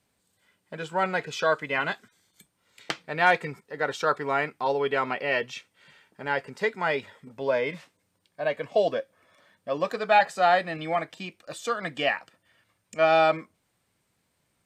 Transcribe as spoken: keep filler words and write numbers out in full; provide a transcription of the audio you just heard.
and just run like a Sharpie down it. And now I can, I got a Sharpie line all the way down my edge. And now I can take my blade and I can hold it. Now look at the back side, and you want to keep a certain gap. Um,